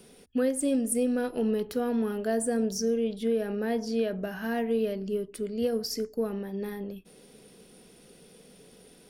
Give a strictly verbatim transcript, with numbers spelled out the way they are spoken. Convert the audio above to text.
Mwezi mzima umetoa mwangaza mzuri juu ya maji ya bahari yaliyotulia usiku wa manane.